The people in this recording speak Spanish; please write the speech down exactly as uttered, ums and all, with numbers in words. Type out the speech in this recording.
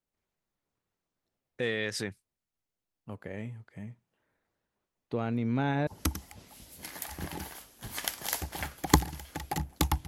Eh, sí. Ok, ok. Tu animal